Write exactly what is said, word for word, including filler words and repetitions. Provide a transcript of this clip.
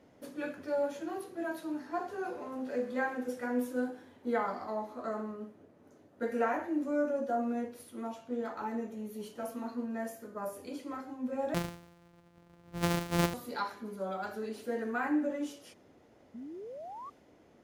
Es blickt äh, Schönheitsoperation hatte und äh, gerne das Ganze ja auch ähm, begleiten würde, damit zum Beispiel eine, die sich das machen lässt, was ich machen werde, auf sie achten soll. Also ich werde meinen Bericht